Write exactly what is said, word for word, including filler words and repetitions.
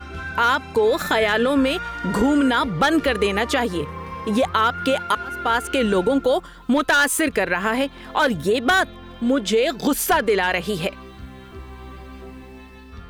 आपको ख्यालों में घूमना बंद कर देना चाहिए। ये आपके आसपास के लोगों को मुतासिर कर रहा है और ये बात मुझे गुस्सा दिला रही है।